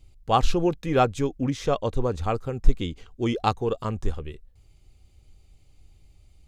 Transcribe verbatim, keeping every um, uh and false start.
পার্শ্ববর্তী রাজ্য উড়িষ্যা অথবা ঝাড়খণ্ড থেকেই ওই আকর আনতে হবে